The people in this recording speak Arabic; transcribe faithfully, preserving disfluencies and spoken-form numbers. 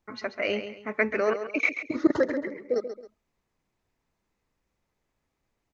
مش عارفة ايه، عارفة انت الأغنية.